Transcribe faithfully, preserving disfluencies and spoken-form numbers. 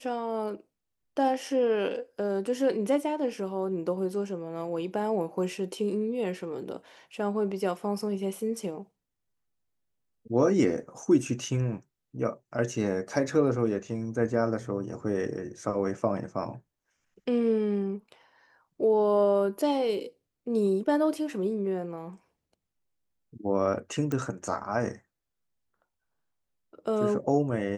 上，但是呃，就是你在家的时候，你都会做什么呢？我一般我会是听音乐什么的，这样会比较放松一些心情。我也会去听，要，而且开车的时候也听，在家的时候也会稍微放一放。嗯，我在，你一般都听什么音乐呢？我听得很杂哎，就是呃，欧美